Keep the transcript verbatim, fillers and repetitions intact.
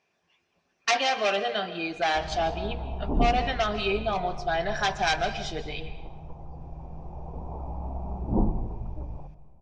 اگر وارد ناحیه زرد شویم، وارد ناحیه نامطمئن خطرناکی شده‌ایم.